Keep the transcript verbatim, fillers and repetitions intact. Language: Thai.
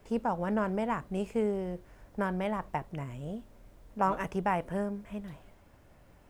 ที่บอกว่านอนไม่หลับนี่คือนอนไม่หลับแบบไหนลองอธิบายเพิ่มให้หน่อย